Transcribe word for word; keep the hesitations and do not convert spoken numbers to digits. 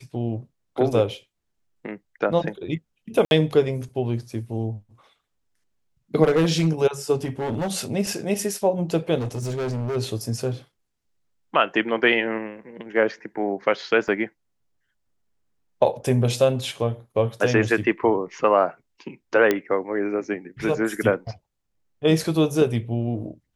tipo, Público. cartaz. Hum, tá, Não, sim. e, e também um bocadinho de público, tipo. Agora, gajos ingleses, só tipo, não sei- nem, sei- nem sei se vale muito a pena trazer gajos ingleses, sou sincero. Mano, tipo, não tem um- uns gajos que tipo, faz sucesso aqui. Oh, tem bastantes, claro, claro que Mas tem, sem mas ser tipo, tipo, sei lá, Drake ou alguma coisa assim. Tipo, precisa ser os exato, grandes. tipo, é isso que eu estou a dizer, tipo,